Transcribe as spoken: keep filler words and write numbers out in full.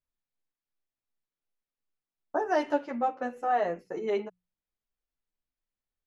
Pois é, então que boa pessoa é essa? E ainda